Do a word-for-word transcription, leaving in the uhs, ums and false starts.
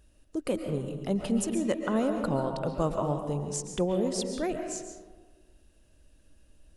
Look at me and consider that I am called, above all things, Doris Brace.